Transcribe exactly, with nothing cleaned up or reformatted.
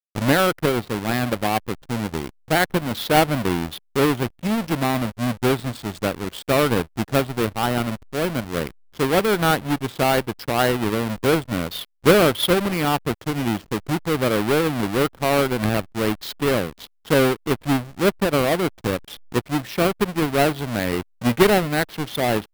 America is a land of opportunity. Back in the seventies, there was a huge amount of new businesses that were started because of the high unemployment rate. So whether or not you decide to try your own business, there are so many opportunities for people that are willing to work hard and have great skills. So if you look at our other tips, if you've sharpened your resume, you get on an exercise